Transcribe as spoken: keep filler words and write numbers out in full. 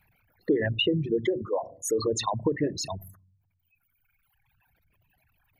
对人偏执的症状则和强迫症相符。